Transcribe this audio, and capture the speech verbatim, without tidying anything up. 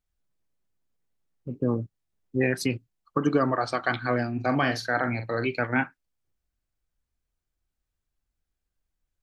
Betul. Ya sih, aku juga merasakan hal yang sama ya sekarang ya, apalagi karena